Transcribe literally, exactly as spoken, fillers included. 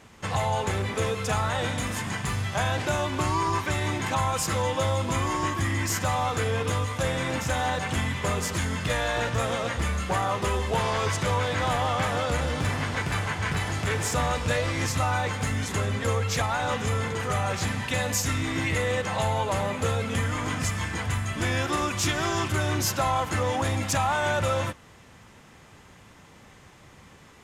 All in the Times, and the moving car stole a movie star. Little things that keep us together while the war's going on. It's on days like these when your childhood cries. You can see it all on the news. Little children starve, growing tired of